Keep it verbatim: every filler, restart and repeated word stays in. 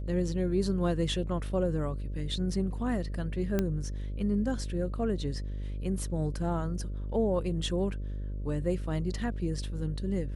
There is no reason why they should not follow their occupations in quiet country homes, in industrial colleges, in small towns, or, in short, where they find it happiest for them to live.